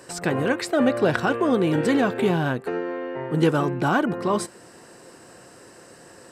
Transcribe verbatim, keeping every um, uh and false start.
Skaņu rakstā meklē harmoniju un dziļāku jēgu. Un ja vēl darbu klaus...